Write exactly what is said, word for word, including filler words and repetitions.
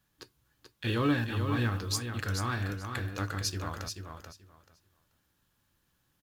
Ei ole enam vajadust igal ajahetkel tagasi vaadata.